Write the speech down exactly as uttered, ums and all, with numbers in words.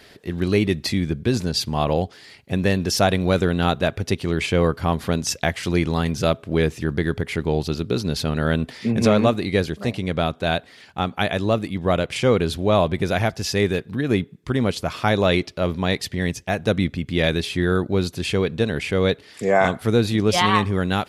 it related to the business model, and then deciding whether or not that particular show or conference actually lines up with your bigger picture goals as a business owner. And mm-hmm. and so I love that you guys are thinking right. about that. Um, I, I love that you brought up Showit as well, because I have to say that really pretty much the highlight of my experience at W P P I this year was the Showit dinner. Showit, yeah. um, for those of you listening yeah. in who are not